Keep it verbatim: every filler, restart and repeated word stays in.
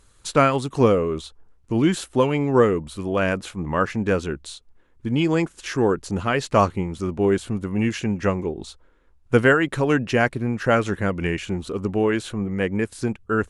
Styles of clothes. The loose flowing robes of the lads from the Martian deserts. The knee-length shorts and high stockings of the boys from the Venusian jungles. The vari-colored jacket and trouser combinations of the boys from the magnificent Earth